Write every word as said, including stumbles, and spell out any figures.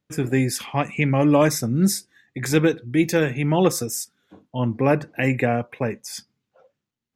Both of these hemolysins exhibit beta hemolysis on blood agar plates.